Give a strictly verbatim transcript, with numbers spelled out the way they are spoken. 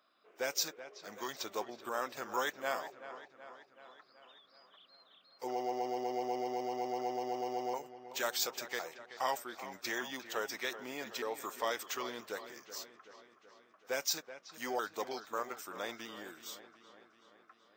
That's it. I'm going to double ground him right now. Oh, Jacksepticeye, how freaking dare you try to get me in jail for five trillion decades. That's it. You are double grounded for ninety years.